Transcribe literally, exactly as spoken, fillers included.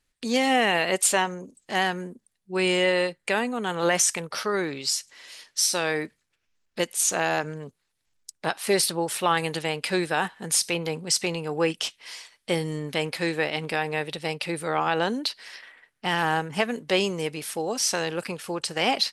Yeah, it's um um we're going on an Alaskan cruise. So it's um but first of all flying into Vancouver and spending we're spending a week in Vancouver and going over to Vancouver Island. Um, haven't been there before, so looking forward to that.